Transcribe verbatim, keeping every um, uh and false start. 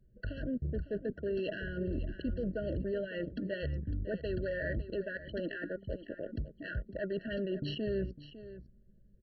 cotton specifically, um, people don't realize that what they wear is actually an agricultural act. Every time they choose choose